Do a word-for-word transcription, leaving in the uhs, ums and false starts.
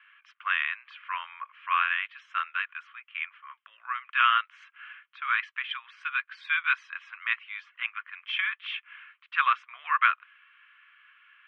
It's planned from Friday to Sunday this weekend, from a ballroom dance to a special civic service at St Matthew's Anglican Church. To tell us more about the